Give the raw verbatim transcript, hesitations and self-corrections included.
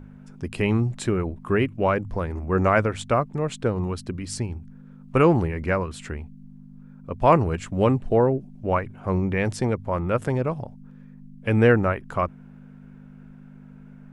They came to a great wide plain where neither stock nor stone was to be seen, but only a gallows tree, upon which one poor wight hung dancing upon nothing at all, and their knight caught